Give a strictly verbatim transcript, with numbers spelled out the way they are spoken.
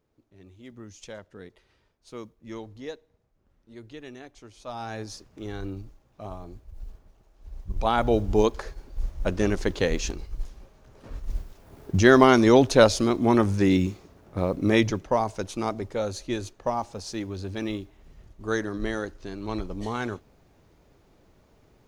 in Hebrews chapter eight. So you'll get you'll get an exercise in um, Bible book identification. Jeremiah in the Old Testament, one of the uh, major prophets, not because his prophecy was of any greater merit than one of the minor